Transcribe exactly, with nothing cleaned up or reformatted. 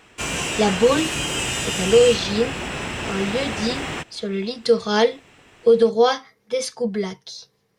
La Baule est à l'origine un lieu-dit sur le littoral, au droit d'Escoublac.